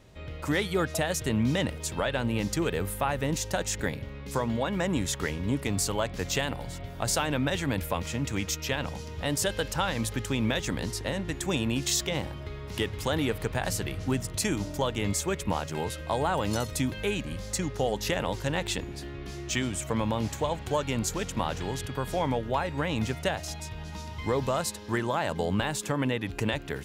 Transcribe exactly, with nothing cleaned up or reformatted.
Create your test in minutes right on the intuitive five inch touchscreen. From one menu screen, you can select the channels, assign a measurement function to each channel, and set the times between measurements and between each scan. Get plenty of capacity with two plug-in switch modules allowing up to eighty two-pole channel connections. Choose from among twelve plug-in switch modules to perform a wide range of tests. Robust, reliable, mass-terminated connectors